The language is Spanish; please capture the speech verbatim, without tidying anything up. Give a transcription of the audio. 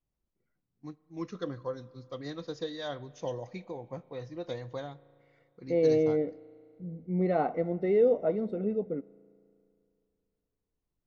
Mu- mucho que mejor. Entonces también no sé si hay algún zoológico o cosas por decirlo, también fuera, fuera interesante. Eh, Mira, en Montevideo hay un zoológico, pero